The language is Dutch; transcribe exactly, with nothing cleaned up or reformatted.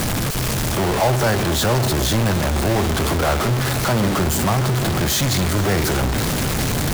Door altijd dezelfde zinnen en woorden te gebruiken, kan je kunstmatig de precisie verbeteren.